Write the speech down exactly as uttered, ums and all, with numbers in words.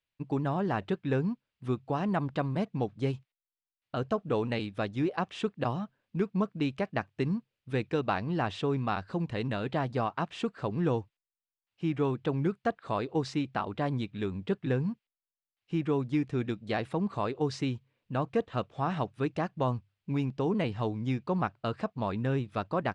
của nó là rất lớn, vượt quá năm trăm mét một giây. Ở tốc độ này và dưới áp suất đó, nước mất đi các đặc tính, về cơ bản là sôi mà không thể nở ra do áp suất khổng lồ. Hydro trong nước tách khỏi oxy tạo ra nhiệt lượng rất lớn. Hydro dư thừa được giải phóng khỏi oxy, nó kết hợp hóa học với carbon, nguyên tố này hầu như có mặt ở khắp mọi nơi và có đặc